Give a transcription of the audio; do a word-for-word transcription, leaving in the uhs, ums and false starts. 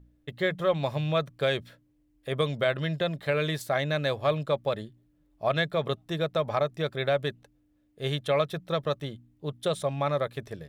Cricketer Mohammad Kaif ଏବଂ badminton ଖେଳାଳି ସାଇନା ନେହୱାଲଙ୍କ ପରି ଅନେକ ବୃତ୍ତିଗତ ଭାରତୀୟ କ୍ରୀଡ଼ାବିତ୍ ଏହି ଚଳଚ୍ଚିତ୍ର ପ୍ରତି ଉଚ୍ଚ ସମ୍ମାନ ରଖିଥିଲେ ।